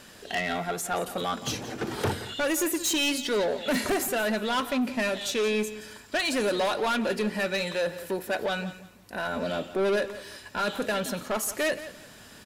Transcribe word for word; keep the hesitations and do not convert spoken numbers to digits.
and I'll have a salad for lunch. Right, this is the cheese drawer. So I have Laughing Cow cheese. I don't usually have the light one, but I didn't have any of the full fat one uh, when I bought it. Uh, I put down some Crusket.